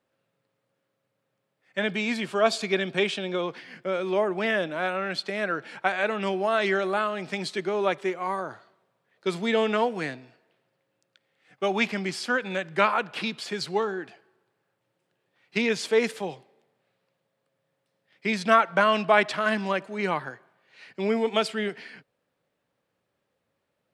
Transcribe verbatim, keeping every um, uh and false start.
And it'd be easy for us to get impatient and go, uh, Lord, when? I don't understand, or I, I don't know why you're allowing things to go like they are, because we don't know when. But we can be certain that God keeps his word. He is faithful. He's not bound by time like we are. And we must re-